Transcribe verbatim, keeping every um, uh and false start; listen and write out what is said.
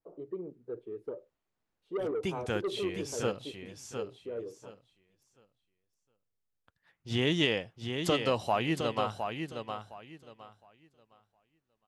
一定的角色，需要有一定的角色，角色需要有他。爷爷，爷爷真的怀孕了吗？怀孕了吗？怀孕了吗？怀孕了吗？